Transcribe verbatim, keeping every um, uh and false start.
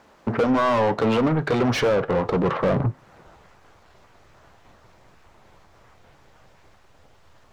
فاهم. هو كان زمان بيتكلموا شعر يعتبر فعلا.